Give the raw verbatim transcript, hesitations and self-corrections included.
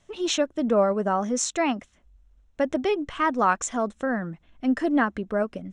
He shook the door with all his strength, but the big padlocks held firm and could not be broken.